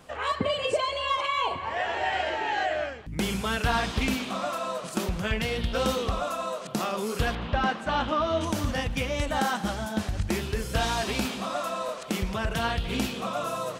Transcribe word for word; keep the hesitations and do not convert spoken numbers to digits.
आपली निशाणी आहे. मी मराठी जो म्हणे तो भाऊ रक्ताचा होऊन गेला दिलदारी ही मराठी